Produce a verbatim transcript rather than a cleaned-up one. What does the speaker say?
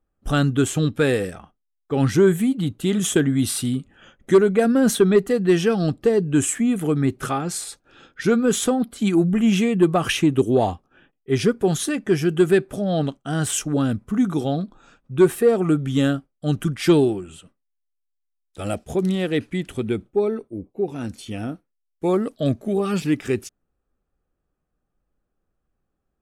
prendre de son père. Quand je vis, dit-il, celui-ci, que le gamin se mettait déjà en tête de suivre mes traces, je me sentis obligé de marcher droit, et je pensais que je devais prendre un soin plus grand de faire le bien en toutes choses. Dans la première épître de Paul aux Corinthiens, Paul encourage les chrétiens